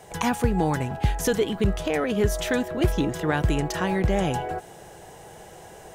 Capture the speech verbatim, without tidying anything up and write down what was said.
every morning so that you can carry His truth with you throughout the entire day.